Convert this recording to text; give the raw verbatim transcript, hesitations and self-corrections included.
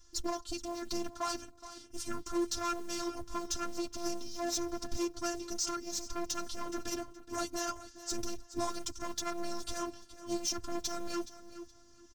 Small keyboard data private. If you're a Proton Mail or Proton V Plan user with a paid plan, you can start using Proton Calendar Beta right now. Simply log into Proton Mail account, use your Proton Mail.